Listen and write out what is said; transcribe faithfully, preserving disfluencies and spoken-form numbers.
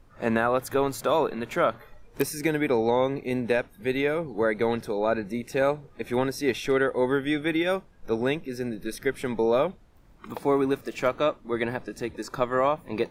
And now let's go install it in the truck. This is going to be the long, in-depth video where I go into a lot of detail. If you want to see a shorter overview video, the link is in the description below. Before we lift the truck up, we're going to have to take this cover off and get